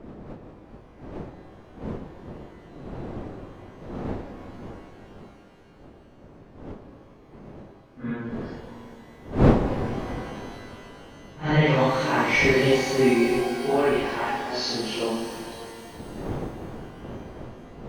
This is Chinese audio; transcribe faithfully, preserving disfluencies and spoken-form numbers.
它那种喊是类似于玻璃喊的声凶。